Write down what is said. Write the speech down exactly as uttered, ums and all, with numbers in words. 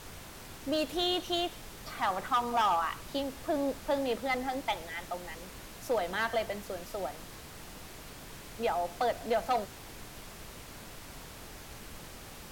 มีที่ที่แถวทองหล่ออ่ะที่เพิ่งเพิ่งมีเพื่อนเพิ่งแต่งงานตรงนั้นสวยมากเลยเป็นสวนๆเดี๋ยวเปิดเดี๋ยวส่ง